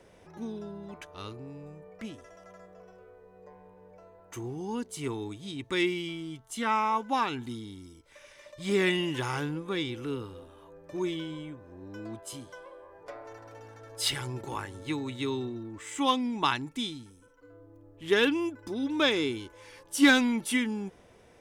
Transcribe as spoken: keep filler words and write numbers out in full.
孤城闭。浊酒一杯家万里，燕然未勒归无计。羌管悠悠霜满地，人不寐，将军